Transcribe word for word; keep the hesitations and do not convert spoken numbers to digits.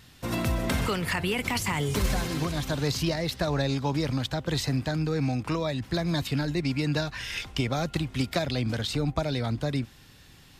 Con Javier Casal. ¿Qué tal? Buenas tardes. Y a esta hora el Gobierno está presentando en Moncloa el Plan Nacional de Vivienda que va a triplicar la inversión para levantar y